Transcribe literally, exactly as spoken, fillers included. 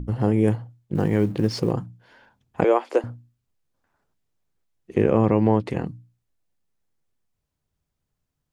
حاجة أنا جبت لسه بقى. حاجة واحدة. الأهرامات يعني.